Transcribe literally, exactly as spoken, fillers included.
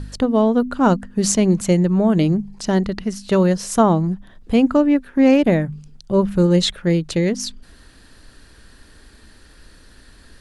of all the cock who sings in the morning chanted his joyous song, think of your Creator, O foolish creatures.